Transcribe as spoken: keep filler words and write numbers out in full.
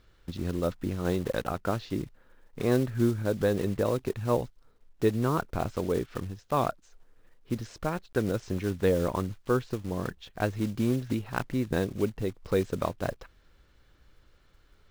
she had left behind at Akashi, and who had been in delicate health, did not pass away from his thoughts. He dispatched a messenger there on the first of March, as he deemed the happy event would take place about that time.